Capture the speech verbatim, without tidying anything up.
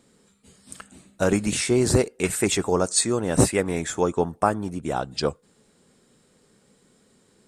Ridiscese e fece colazione assieme ai suoi compagni di viaggio.